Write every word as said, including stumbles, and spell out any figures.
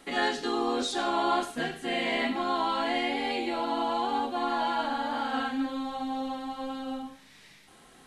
Душо, сърце мое,